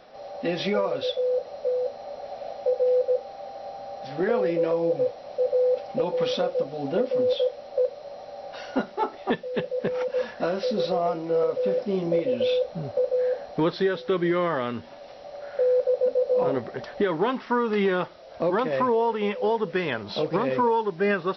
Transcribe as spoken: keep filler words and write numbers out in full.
is yours. There's really no no perceptible difference. uh, this is on uh, fifteen meters. What's the S W R on? Oh. on a, yeah, run through the uh, okay. run through all the all the bands. Okay. Run through all the bands. Let's